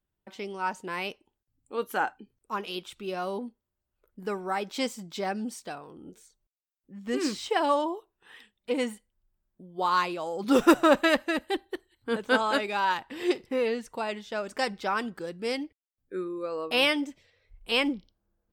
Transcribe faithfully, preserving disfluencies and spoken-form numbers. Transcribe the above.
watching last night. What's that? On H B O. The Righteous Gemstones. This hmm. show is wild. That's all I got. It is quite a show. It's got John Goodman. Ooh, I love him. And, and